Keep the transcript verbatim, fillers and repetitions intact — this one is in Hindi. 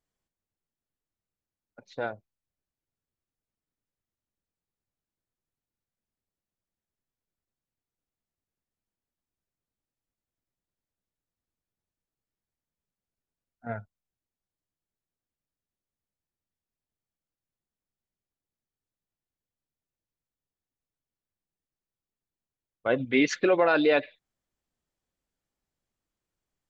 अच्छा। हाँ। भाई बीस किलो बढ़ा लिया।